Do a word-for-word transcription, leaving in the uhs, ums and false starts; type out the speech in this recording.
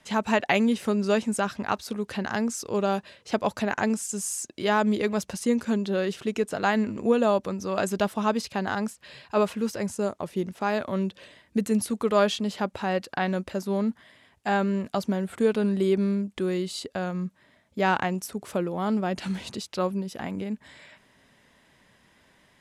Ich habe halt eigentlich von solchen Sachen absolut keine Angst oder ich habe auch keine Angst, dass ja, mir irgendwas passieren könnte. Ich fliege jetzt allein in Urlaub und so. Also davor habe ich keine Angst, aber Verlustängste auf jeden Fall. Und mit den Zuggeräuschen, ich habe halt eine Person ähm, aus meinem früheren Leben durch ähm, ja, einen Zug verloren. Weiter möchte ich darauf nicht eingehen.